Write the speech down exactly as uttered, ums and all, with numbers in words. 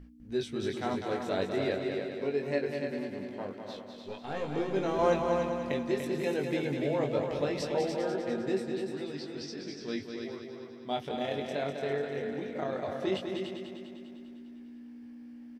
This was a complex idea, but it had a few moving parts. Well, I am moving on, and this is going to be more of a placeholder, and this is really specifically for my fanatics out there, and we are officially